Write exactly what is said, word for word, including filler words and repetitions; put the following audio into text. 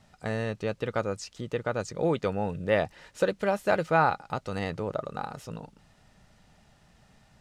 えー、とやってる方たち聞いてる方たちが多いと思うんで、それプラスアルファあとねどうだろうなその